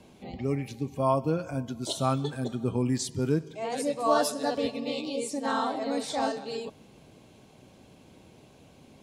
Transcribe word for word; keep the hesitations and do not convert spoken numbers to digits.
Glory to the Father, and to the Son, and to the Holy Spirit. As it was in the beginning, is now, and ever shall be.